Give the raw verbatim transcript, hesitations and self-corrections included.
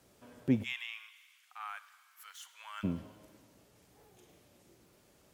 beginning at verse one.